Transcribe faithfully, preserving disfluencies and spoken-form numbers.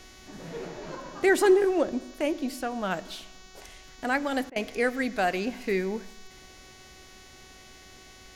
There's a new one. Thank you so much. And I want to thank everybody who